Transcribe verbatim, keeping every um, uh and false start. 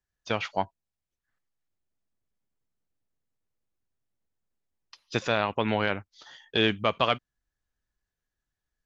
je crois. C'est ça, l'aéroport de Montréal. Et bah, par